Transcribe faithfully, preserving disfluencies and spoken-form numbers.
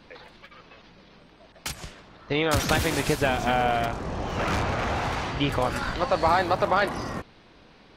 Team, I'm sniping the kids at uh, Decon. Mata behind, Mata behind.